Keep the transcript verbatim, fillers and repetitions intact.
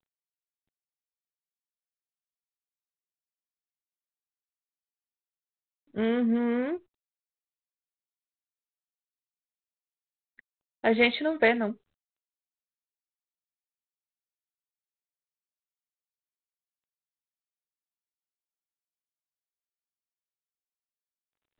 Uhum. A gente não vê, não.